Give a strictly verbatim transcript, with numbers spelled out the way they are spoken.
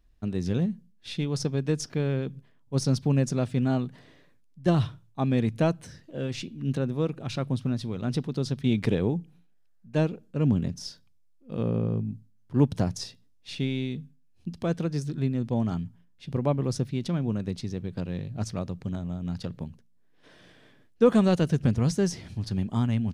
ani de zile și o să vedeți că o să-mi spuneți la final, da, am meritat și, într-adevăr, așa cum spuneați voi, la început o să fie greu, dar rămâneți, luptați și după aia trageți linie după un an. Și probabil o să fie cea mai bună decizie pe care ați luat-o până la, în acel punct. Deocamdată atât pentru astăzi. Mulțumim Anei, mulțumim.